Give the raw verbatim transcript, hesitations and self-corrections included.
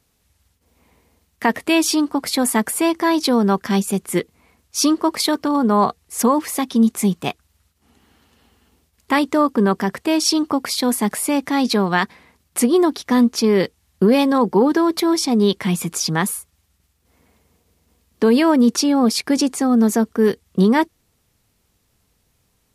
確定申告書作成会場の開設、申告書等の送付先について、台東区の確定申告書作成会場は次の期間中、上野合同庁舎に開設します。土曜日曜祝日を除くにがつ